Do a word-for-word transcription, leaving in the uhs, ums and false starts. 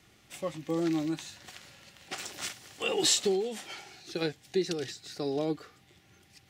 First burn on this little stove. So basically it's just a log